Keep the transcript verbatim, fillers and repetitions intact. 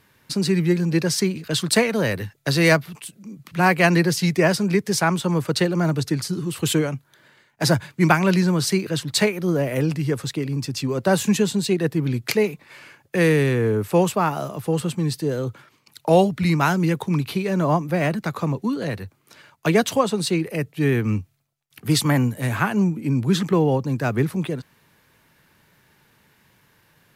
sådan set i virkeligheden lidt at se resultatet af det. Altså, jeg plejer gerne lidt at sige, det er sådan lidt det samme som at fortælle, at man har bestilt tid hos frisøren. Altså, vi mangler ligesom at se resultatet af alle de her forskellige initiativer. Og der synes jeg sådan set, at det vil klæde øh, Forsvaret og Forsvarsministeriet og blive meget mere kommunikerende om, hvad er det, der kommer ud af det. Og jeg tror sådan set, at øh, hvis man øh, har en, en whistleblower-ordning, der er velfungerende,